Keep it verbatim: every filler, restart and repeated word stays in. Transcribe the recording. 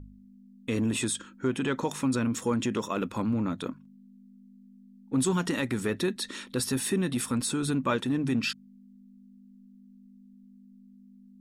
Ähnliches hörte der Koch von seinem Freund jedoch alle paar Monate. Und so hatte er gewettet, dass der Finne die Französin bald in den Wind